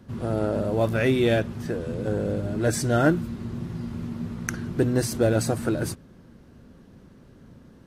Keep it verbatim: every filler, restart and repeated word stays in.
وضعية الأسنان بالنسبة لصف الأسنان.